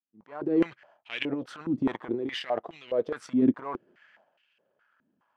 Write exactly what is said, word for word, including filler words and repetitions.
Օլիմպիադայում հարյուր ութսունութ երկրների շարքում նվաճեց երկրորդ